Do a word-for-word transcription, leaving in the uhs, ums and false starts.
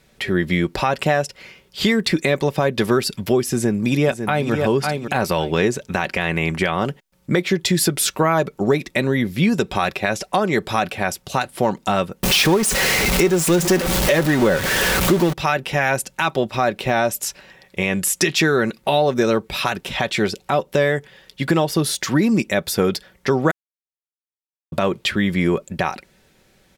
to review podcast, here to amplify diverse voices in media. I'm your host, as always, that guy named John. Make sure to subscribe, rate, and review the podcast on your podcast platform of choice. It is listed everywhere. Google Podcast, Apple Podcasts, and Stitcher, and all of the other podcatchers out there. You can also stream the episodes directly about to review dot com.